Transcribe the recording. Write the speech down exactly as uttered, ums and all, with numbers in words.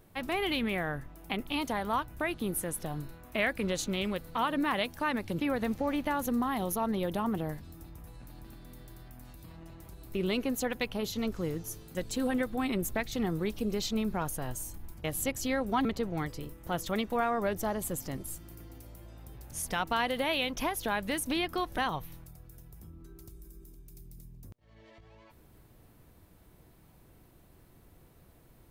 a vanity mirror, an anti-lock braking system, air conditioning with automatic climate control, fewer than forty thousand miles on the odometer. The Lincoln certification includes the two hundred point inspection and reconditioning process, a six-year one-limited warranty, plus twenty-four hour roadside assistance. Stop by today and test drive this vehicle for yourself.